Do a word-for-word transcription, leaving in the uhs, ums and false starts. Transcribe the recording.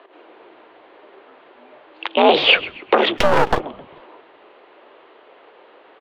Эй, придурок!